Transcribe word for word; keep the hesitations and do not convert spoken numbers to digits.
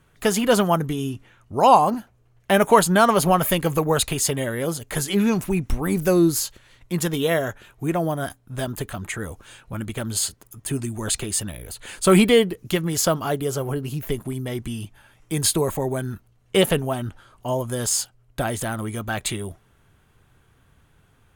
because he doesn't want to be wrong. And of course, none of us want to think of the worst case scenarios, because even if we breathe those into the air, we don't want to, them to come true when it becomes to the worst case scenarios. So he did give me some ideas of what he think we may be in store for when, if and when all of this dies down and we go back to